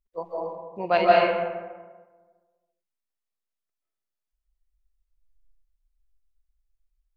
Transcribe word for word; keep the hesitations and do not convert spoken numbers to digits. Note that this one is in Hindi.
तो मोबाइल